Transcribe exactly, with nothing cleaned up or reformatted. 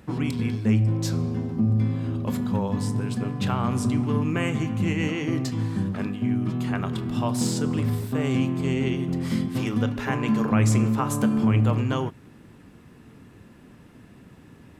really late. Of course, there's no chance you will make it, and you cannot possibly fake it. Feel the panic rising fast, the point of no